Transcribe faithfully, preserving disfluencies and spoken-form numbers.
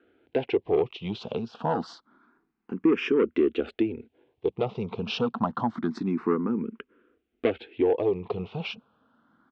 That report, you say, is false. And be assured, dear Justine, that nothing can shake my confidence in you for a moment, but your own confession.